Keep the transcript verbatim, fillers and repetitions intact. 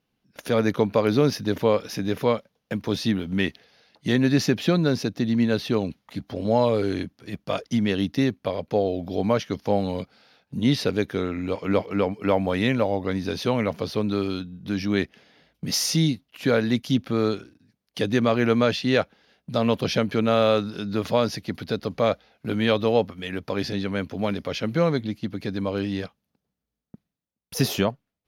faire des comparaisons, c'est des fois, c'est des fois impossible. Mais il y a une déception dans cette élimination qui, pour moi, n'est pas imméritée par rapport au gros match que font euh, Nice avec euh, leurs leur, leur, leur moyens, leur organisation et leur façon de, de jouer. Mais si tu as l'équipe euh, qui a démarré le match hier dans notre championnat de France, qui n'est peut-être pas le meilleur d'Europe, mais le Paris Saint-Germain, pour moi, n'est pas champion avec l'équipe qui a démarré hier. C'est sûr.